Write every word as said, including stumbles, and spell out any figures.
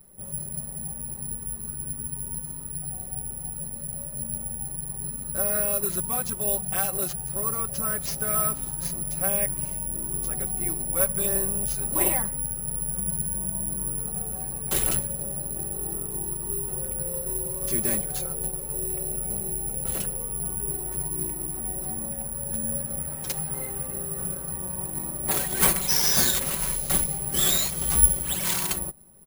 Uh, there's a bunch of old Atlas prototype stuff, some tech, looks like a few weapons, and... Where? Too dangerous, huh?